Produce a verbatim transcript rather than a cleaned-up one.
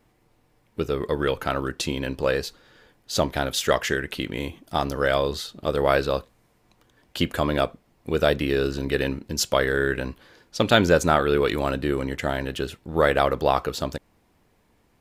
with a, a real kind of routine in place, some kind of structure to keep me on the rails. Otherwise, I'll keep coming up with ideas and get in, inspired. And sometimes that's not really what you want to do when you're trying to just write out a block of something.